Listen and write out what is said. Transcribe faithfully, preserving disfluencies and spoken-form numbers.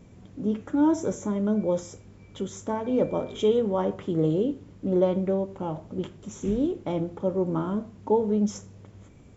the class assignment was to study about J Y Pillay Milenko Prvacki and Perumal